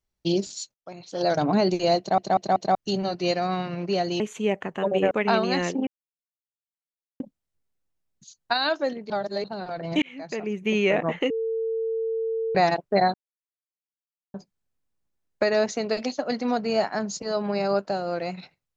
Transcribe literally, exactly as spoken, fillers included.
es, pues celebramos el Día del Trabajo, trabajo, trabajo, y nos dieron día Ay, libre. sí, acá también, Pero súper aún así, genial. ah, feliz día, ahora le dijo ahora en este caso. Feliz Este, día. no, gracias. Pero siento que estos últimos días han sido muy agotadores.